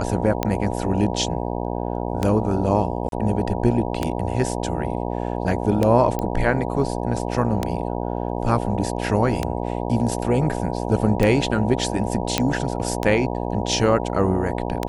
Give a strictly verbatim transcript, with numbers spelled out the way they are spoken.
as a weapon against religion, though the law of inevitability in history, like the law of Copernicus in astronomy, far from destroying, even strengthens the foundation on which the institutions of state and church are erected.